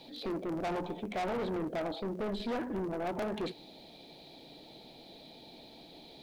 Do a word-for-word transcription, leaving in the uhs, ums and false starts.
s'entendrà notificada l'esmentada sentència en la data en què